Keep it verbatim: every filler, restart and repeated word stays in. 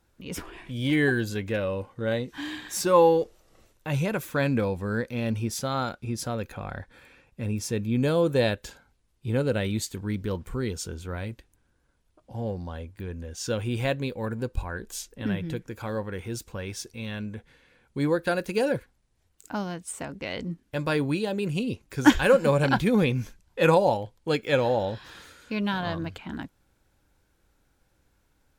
years ago, right? So I had a friend over, and he saw he saw the car, and he said, "You know that, you know that I used to rebuild Priuses, right?" Oh my goodness! So he had me order the parts, and mm-hmm. I took the car over to his place, and we worked on it together. Oh, that's so good. And by we, I mean he, because I don't know what I'm doing at all, like at all. You're not um, a mechanic.